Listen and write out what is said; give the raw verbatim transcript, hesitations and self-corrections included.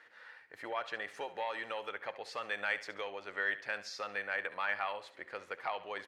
If you watch any football, you know that a couple Sunday nights ago was a very tense Sunday night at my house because the Cowboys